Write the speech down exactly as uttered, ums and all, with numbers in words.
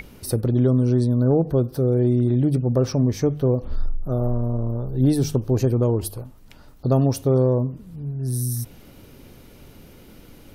Есть определенный жизненный опыт, и люди по большому счету ездят, чтобы получать удовольствие. Потому что